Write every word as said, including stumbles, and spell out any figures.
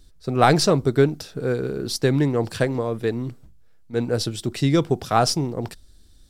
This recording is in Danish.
sådan langsomt begyndt øh, stemningen omkring mig at vende. Men altså, hvis du kigger på pressen om